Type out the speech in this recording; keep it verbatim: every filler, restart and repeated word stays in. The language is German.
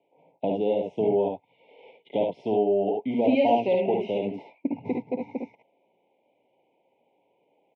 Also er ist so, ich glaube so über zwanzig Prozent.